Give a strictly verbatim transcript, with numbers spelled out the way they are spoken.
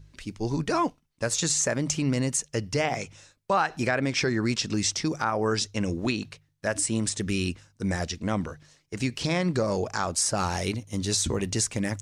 people who don't. That's just seventeen minutes a day. But you got to make sure you reach at least two hours in a week. That seems to be the magic number. If you can go outside and just sort of disconnect